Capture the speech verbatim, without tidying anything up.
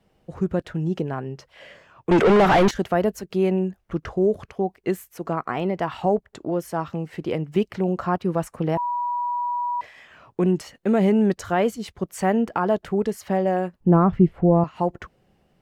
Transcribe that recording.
auch Hypertonie genannt. Und um noch einen Schritt weiter zu gehen, Bluthochdruck ist sogar eine der Hauptursachen für die Entwicklung kardiovaskulärer. Und immerhin mit dreißig Prozent aller Todesfälle nach wie vor Haupt